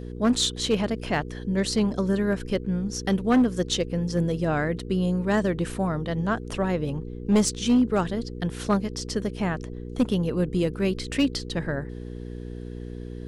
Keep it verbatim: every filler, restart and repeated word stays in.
Once she had a cat nursing a litter of kittens, and one of the chickens in the yard, being rather deformed and not thriving, Miss G brought it and flung it to the cat, thinking it would be a great treat to her.